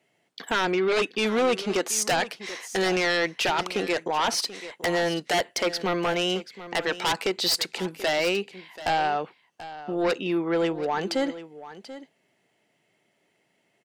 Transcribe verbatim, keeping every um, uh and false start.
Um, you really, you really can get stuck, and then your job can get lost, and then that takes more money out of your pocket just to convey uh, what you really wanted.